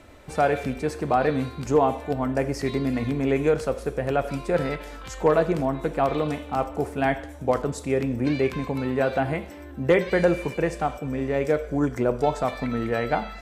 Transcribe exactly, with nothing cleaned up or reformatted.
सारे फीचर्स के बारे में जो आपको होंडा की सिटी में नहीं मिलेंगे। और सबसे पहला फीचर है स्कोडा की मोंटे कार्लो में आपको फ्लैट बॉटम स्टीयरिंग व्हील देखने को मिल जाता है। डेड पेडल फुटरेस्ट आपको मिल जाएगा। कूल्ड ग्लव बॉक्स आपको मिल जाएगा।